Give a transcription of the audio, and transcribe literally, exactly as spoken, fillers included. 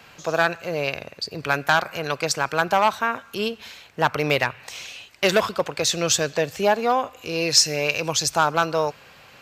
podrán eh, implantar en lo que es la planta baja y la primera. Es lógico porque es un uso terciario, es, eh, hemos estado hablando